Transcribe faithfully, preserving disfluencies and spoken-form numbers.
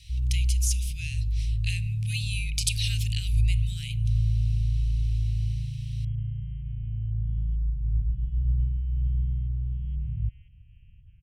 Updated software. Um, were you, did you have an album in mind?